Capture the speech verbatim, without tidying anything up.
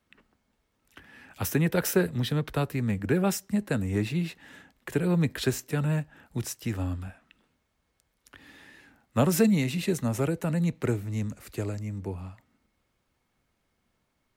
A stejně tak se můžeme ptát i my, kde vlastně ten Ježíš, kterého my křesťané uctíváme. Narození Ježíše z Nazareta není prvním vtělením Boha.